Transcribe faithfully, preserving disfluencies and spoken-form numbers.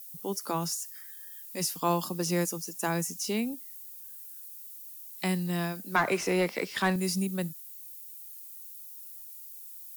De podcast is vooral gebaseerd op de Tao Te Ching. En, uh, maar ik, ik, ik ga dus niet met